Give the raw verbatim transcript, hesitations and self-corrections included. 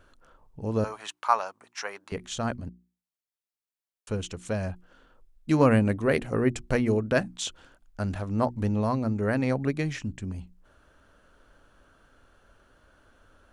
although his pallor betrayed the excitement. First affair. You are in a great hurry to pay your debts, and have not been long under any obligation to me.